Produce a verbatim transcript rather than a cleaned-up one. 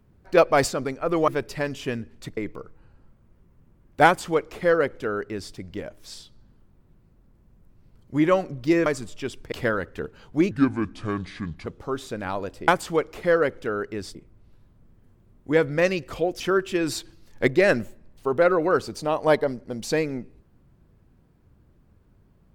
up by something, otherwise attention to paper. That's what character is to gifts. We don't give, it's just character. We give attention to personality. That's what character is. We have many cult churches, again, for better or worse. It's not like I'm, I'm saying